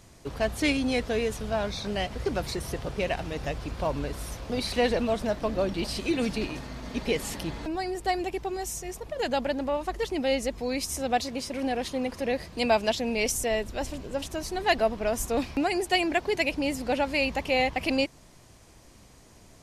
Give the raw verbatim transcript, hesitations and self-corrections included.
Edukacyjnie to jest ważne. Chyba wszyszy popieramy taki pomysł. Myślę, że można pogodzić i ludzi, i pieski. Moim zdaniem taki pomysł jest naprawdę dobry, no bo faktycznie będzie pójść, zobaczyć jakieś różne rośliny, których nie ma w naszym mieście. Zawsze coś nowego po prostu. Moim zdaniem brakuje takich miejsc w Gorzowie i takie, takie miejsca